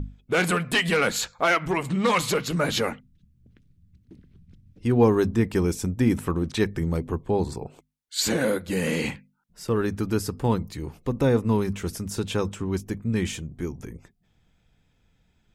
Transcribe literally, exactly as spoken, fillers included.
That's ridiculous! I approve no such measure! You are ridiculous indeed for rejecting my proposal. Sergei. Sorry to disappoint you, but I have no interest in such altruistic nation-building.